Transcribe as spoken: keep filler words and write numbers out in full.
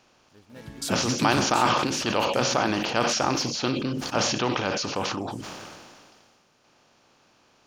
Es ist meines Erachtens jedoch besser, eine Kerze anzuzünden, als die Dunkelheit zu verfluchen.